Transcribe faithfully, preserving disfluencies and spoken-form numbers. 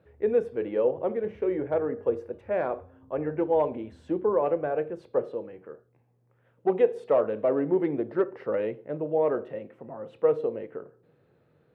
In this video, I'm going to show you how to replace the tap on your DeLonghi Super Automatic Espresso Maker. We'll get started by removing the drip tray and the water tank from our espresso maker.